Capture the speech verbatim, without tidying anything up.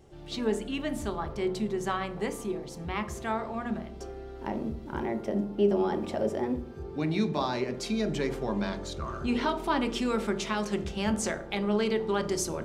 She was even selected to design this year's MaxStar ornament. I'm honored to be the one chosen. When you buy a T M J four MaxStar, you help find a cure for childhood cancer and related blood disorders.